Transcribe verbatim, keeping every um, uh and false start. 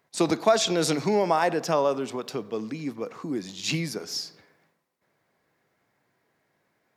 So the question isn't who am I to tell others what to believe, but who is Jesus?